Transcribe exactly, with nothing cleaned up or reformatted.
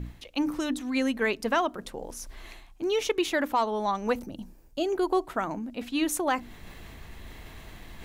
includes really great developer tools, and you should be sure to follow along with me. In Google Chrome, if you select